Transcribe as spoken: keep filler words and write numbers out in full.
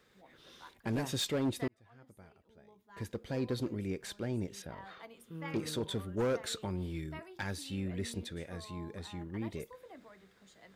And that's a strange thing to have about a play, because the play doesn't really explain itself. Mm. It sort of works on you as you listen to it, as you as you read it.